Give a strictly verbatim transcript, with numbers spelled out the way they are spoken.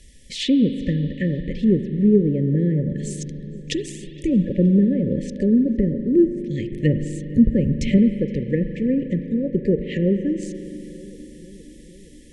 She has found out that he is really a nihilist. Just think of a nihilist going about loose like this, and playing tennis at the rectory and all the good houses.